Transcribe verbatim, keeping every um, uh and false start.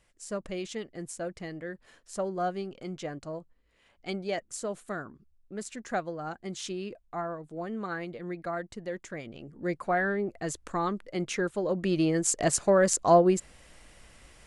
so patient and so tender, so loving and gentle, and yet so firm. Mister Trévola and she are of one mind in regard to their training, requiring as prompt and cheerful obedience as Horace always